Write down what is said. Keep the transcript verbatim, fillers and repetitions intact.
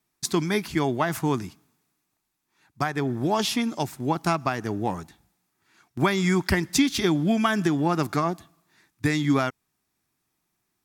is to make your wife holy by the washing of water by the word. When you can teach a woman the word of God, then you are